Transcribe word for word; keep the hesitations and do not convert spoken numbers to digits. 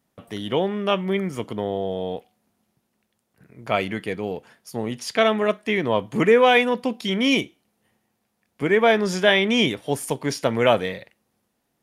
っていろんな民族のがいるけど、その市から村っていうのはブレワイの時にブレワイの時代に発足した村で、